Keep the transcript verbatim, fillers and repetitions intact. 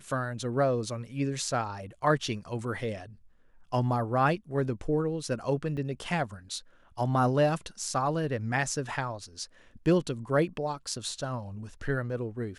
ferns arose on either side, arching overhead. On my right were the portals that opened into caverns. On my left, solid and massive houses, built of great blocks of stone with pyramidal roofs.